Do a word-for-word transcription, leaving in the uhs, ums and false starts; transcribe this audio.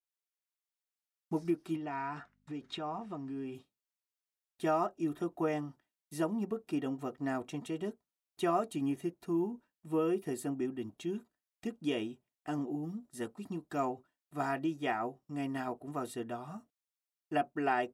Một điều kỳ lạ về chó và người. Chó yêu thói quen, giống như bất kỳ động vật nào trên trái đất. Chó chỉ như thích thú với thời gian biểu định trước, thức dậy, ăn uống, giải quyết nhu cầu và đi dạo ngày nào cũng vào giờ đó. Lặp lại